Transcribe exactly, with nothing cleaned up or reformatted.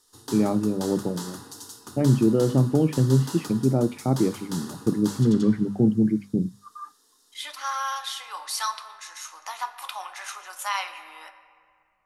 了解了，我懂了。那你觉得像东玄和西玄最大的差别是什么呢？或者说他们有没有什么共通之处呢？其实它是有相通之处，但是它不同之处就在于